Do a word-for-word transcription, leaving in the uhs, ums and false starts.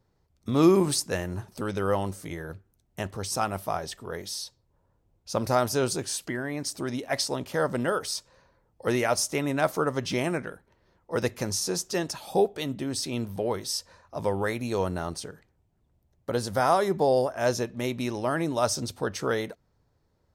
moves then through their own fear and personifies grace. Sometimes it was experienced through the excellent care of a nurse, or the outstanding effort of a janitor, or the consistent hope-inducing voice of a radio announcer. But as valuable as it may be, learning lessons portrayed